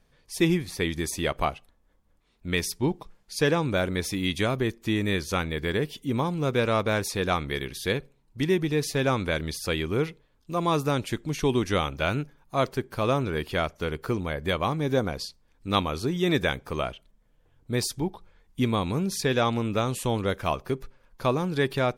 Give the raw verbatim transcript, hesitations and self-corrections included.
sehiv secdesi yapar. Mesbuk, selam vermesi icap ettiğini zannederek imamla beraber selam verirse, bile bile selam vermiş sayılır, namazdan çıkmış olacağından artık kalan rekâtları kılmaya devam edemez. Namazı yeniden kılar. Mesbuk, imamın selamından sonra kalkıp, kalan rekâtları